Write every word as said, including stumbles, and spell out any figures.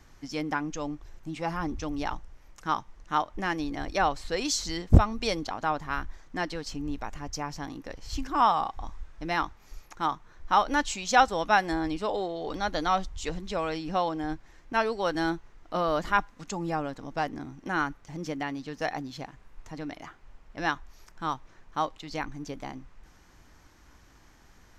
时间当中，你觉得它很重要，好好，那你呢要随时方便找到它，那就请你把它加上一个星号，有没有？好好，那取消怎么办呢？你说哦，那等到久很久了以后呢？那如果呢，呃，它不重要了怎么办呢？那很简单，你就再按一下，它就没了，有没有？好好，就这样，很简单。